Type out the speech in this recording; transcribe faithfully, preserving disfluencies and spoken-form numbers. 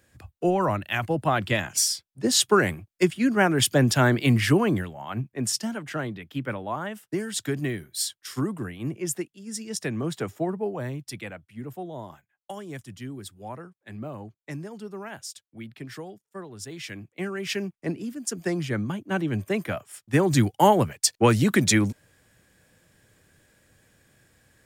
or on Apple Podcasts. This spring, if you'd rather spend time enjoying your lawn instead of trying to keep it alive, there's good news. TruGreen is the easiest and most affordable way to get a beautiful lawn. All you have to do is water and mow, and they'll do the rest. Weed control, fertilization, aeration, and even some things you might not even think of. They'll do all of it, while you can do